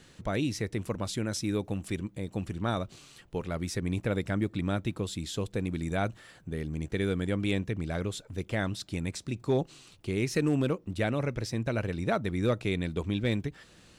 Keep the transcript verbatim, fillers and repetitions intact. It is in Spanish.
país. Esta información ha sido confirm, eh, confirmada por la viceministra de Cambio Climático y Sostenibilidad del Ministerio de Medio Ambiente, Milagros de Camps, quien explicó que ese número ya no representa la realidad debido a que en el dos mil veinte